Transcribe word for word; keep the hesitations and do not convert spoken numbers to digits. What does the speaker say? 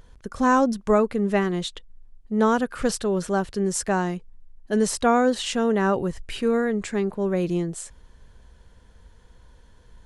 The clouds broke and vanished. Not a crystal was left in the sky, and the stars shone out with pure and tranquil radiance.